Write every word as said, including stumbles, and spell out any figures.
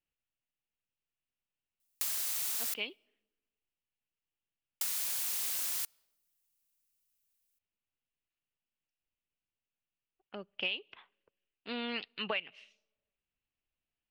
Okay. Ok. Mm, bueno,